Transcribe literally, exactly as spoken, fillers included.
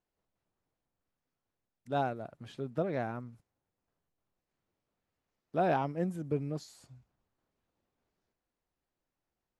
لا لا مش للدرجة يا عم. لا يا عم انزل بالنص.